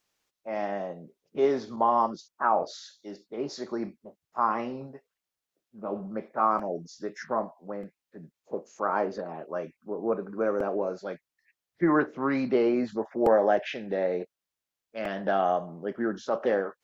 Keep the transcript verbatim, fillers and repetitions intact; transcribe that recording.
and his mom's house is basically behind the McDonald's that Trump went to put fries at, like what, what whatever that was, like two or three days before election day. And um, like we were just up there